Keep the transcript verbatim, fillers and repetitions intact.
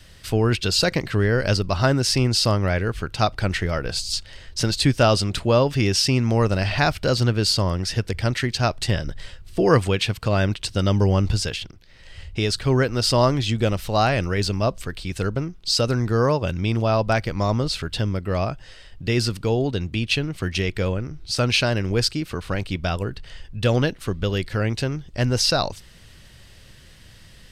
forged a second career as a behind-the-scenes songwriter for top country artists. Since two thousand twelve, he has seen more than a half dozen of his songs hit the country top ten, four of which have climbed to the number one position. He has co-written the songs You Gonna Fly and Raise 'Em Up for Keith Urban, Southern Girl and Meanwhile Back at Mama's for Tim McGraw, Days of Gold and Beachin' for Jake Owen, Sunshine and Whiskey for Frankie Ballard, Don't It for Billy Currington, and The South